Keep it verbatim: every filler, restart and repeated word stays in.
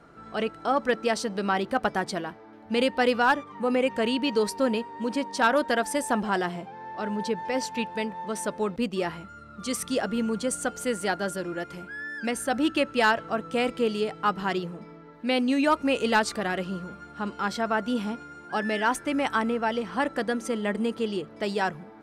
और एक अप्रत्याशित बीमारी का पता चला। मेरे परिवार व मेरे करीबी दोस्तों ने मुझे चारों तरफ से संभाला है और मुझे बेस्ट ट्रीटमेंट व सपोर्ट भी दिया है, जिसकी अभी मुझे सबसे ज्यादा जरूरत है। मैं सभी के प्यार और केयर के लिए आभारी हूँ। मैं न्यूयॉर्क में इलाज करा रही हूँ। हम आशावादी हैं और मैं रास्ते में आने वाले हर कदम से लड़ने के लिए तैयार हूँ।